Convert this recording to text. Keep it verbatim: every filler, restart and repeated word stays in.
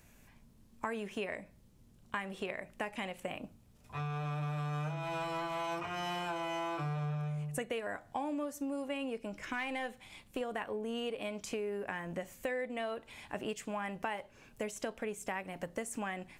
Are you here? I'm here. That kind of thing. It's like they are almost moving. You can kind of feel that lead into um, the third note of each one, but they're still pretty stagnant. But this one